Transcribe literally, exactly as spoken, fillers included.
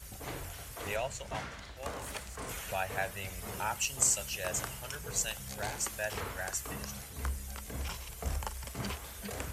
They also offer quality by having options such as one hundred percent grass-fed and grass-finished food.